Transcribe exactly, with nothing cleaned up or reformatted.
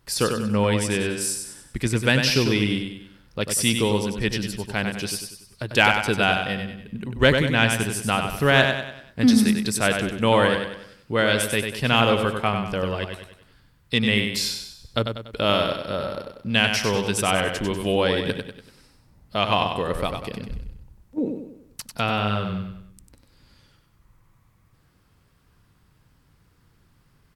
certain noises, because eventually like seagulls and pigeons will kind of just adapt to that and recognize that it's not a threat and just they decide to ignore it, whereas they cannot overcome their like innate uh, uh, uh, natural desire to avoid a hawk or a falcon. Um,